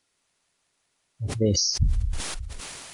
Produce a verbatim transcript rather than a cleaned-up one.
like this.